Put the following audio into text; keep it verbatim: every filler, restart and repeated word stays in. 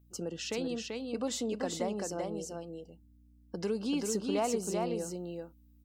этим решением, решением и больше никогда, и больше никогда не звонили. Другие, Другие цеплялись, цеплялись за нее.